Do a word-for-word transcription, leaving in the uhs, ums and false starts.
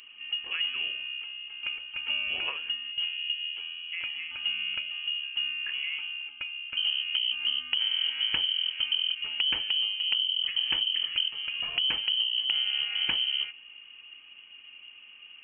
I know. What?